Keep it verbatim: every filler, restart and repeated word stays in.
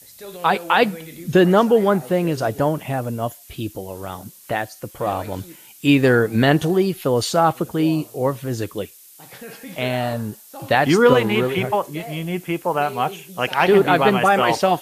Still don't know I, what I, I'm going to do the number one thing is I don't have enough people around. That's the problem. Yeah, either mentally, philosophically, or physically. And that's you really need really people. You, you need people that much. Like I Dude, can be I've by been myself. by myself